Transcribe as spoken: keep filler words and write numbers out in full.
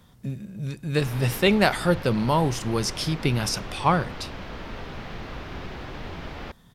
the, the thing that hurt the most was keeping us apart.